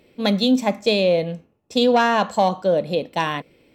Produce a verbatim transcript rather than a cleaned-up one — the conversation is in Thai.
มันยิ่งชัดเจนที่ว่าพอเกิดเหตุการณ์